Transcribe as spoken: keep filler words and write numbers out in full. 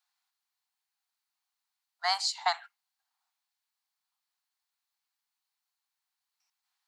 ماشي حلو.